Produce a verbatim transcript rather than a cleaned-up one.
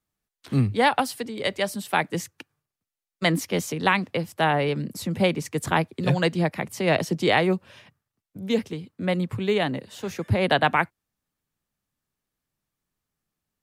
Mm. Ja, også fordi, at jeg synes faktisk, man skal se langt efter øhm, sympatiske træk i ja. nogle af de her karakterer. Altså, de er jo virkelig manipulerende sociopater, der bare